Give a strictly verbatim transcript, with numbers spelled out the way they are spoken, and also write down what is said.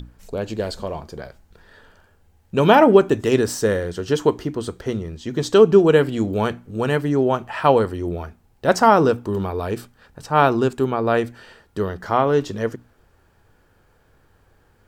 Glad you guys caught on to that. No matter what the data says or just what people's opinions, you can still do whatever you want, whenever you want, however you want. That's how I lived through my life. That's how I lived through my life during college and every.